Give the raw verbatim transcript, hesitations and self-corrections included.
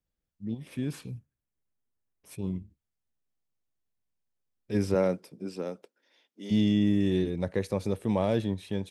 Bem difícil. Sim, exato, exato. E na questão assim, da filmagem, tinha